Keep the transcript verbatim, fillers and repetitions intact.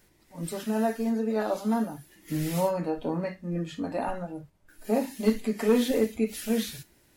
Und so schneller gehen sie wieder auseinander. Ja, mit der Dolmetschen nimmst du mal der andere. Okay? Nicht gekrische, es geht frische.